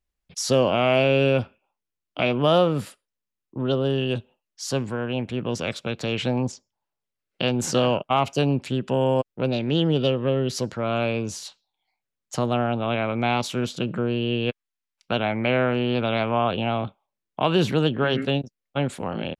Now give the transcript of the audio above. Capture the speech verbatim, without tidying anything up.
So I I love really subverting people's expectations. And so often people, when they meet me, they're very surprised to learn that like, I have a master's degree, that I'm married, that I have all, you know, all these really great things going for me.